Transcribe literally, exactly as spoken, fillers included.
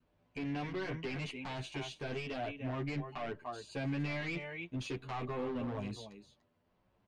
A number of Danish pastors studied at Morgan Park Seminary in Chicago, Illinois.